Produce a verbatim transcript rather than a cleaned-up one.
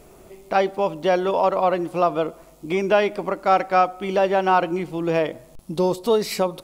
Type of yellow और orange flower. गेंदा एक प्रकार का पीला या नारंगी फूल है। दोस्तों इस शब्द